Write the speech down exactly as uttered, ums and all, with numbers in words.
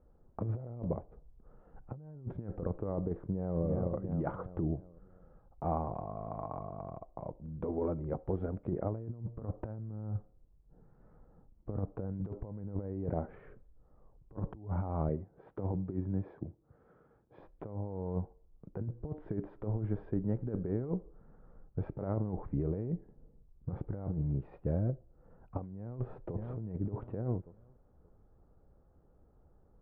a zarábat. A ne nutně proto, abych měl, měl, měl jachtu a, a dovolený a pozemky, ale jenom pro ten, pro ten dopaminový rush, pro tu high z toho biznesu, z toho, ten pocit z toho, že jsi někde byl ve správnou chvíli, na správném místě a měl to, co někdo chtěl.